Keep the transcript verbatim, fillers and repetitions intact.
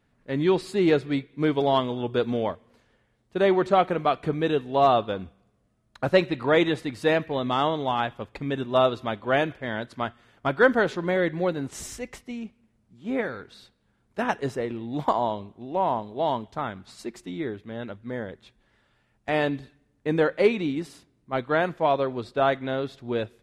And you'll see as we move along a little bit more. Today we're talking about committed love, and I think the greatest example in my own life of committed love is my grandparents. My, my grandparents were married more than sixty years. That is a long, long, long time. sixty years, man, of marriage. And in their eighties, my grandfather was diagnosed with